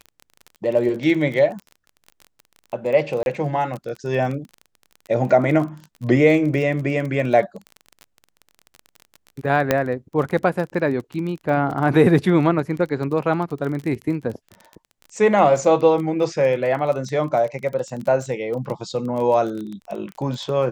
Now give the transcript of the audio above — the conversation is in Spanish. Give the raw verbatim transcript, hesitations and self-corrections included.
de la bioquímica al derecho, derechos humanos, estoy estudiando, es un camino bien, bien, bien, bien largo. Dale, dale. ¿Por qué pasaste de la bioquímica a derechos humanos? Siento que son dos ramas totalmente distintas. Sí, no, eso todo el mundo se le llama la atención cada vez que hay que presentarse, que hay un profesor nuevo al, al curso,